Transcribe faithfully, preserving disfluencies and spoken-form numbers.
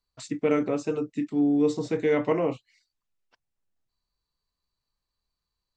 tipo, era aquela cena de tipo, eles não se a cagar para nós.